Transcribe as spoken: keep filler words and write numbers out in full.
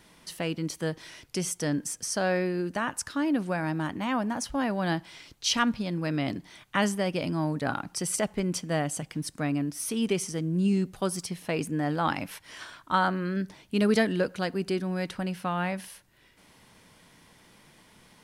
fade into the distance. So that's kind of where I'm at now. And that's why I want to champion women as they're getting older to step into their second spring and see this as a new positive phase in their life. Um, you know, we don't look like we did when we were twenty-five.